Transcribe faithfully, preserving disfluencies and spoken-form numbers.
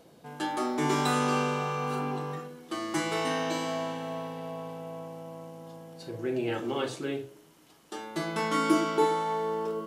So ringing out nicely.